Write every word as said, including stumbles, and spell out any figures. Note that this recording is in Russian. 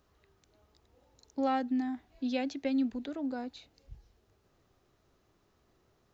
ладно я тебя не буду ругать